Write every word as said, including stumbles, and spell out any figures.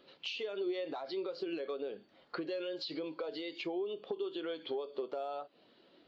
취한 후에 낮은 것을 내거늘 그대는 지금까지 좋은 포도주를 두었도다.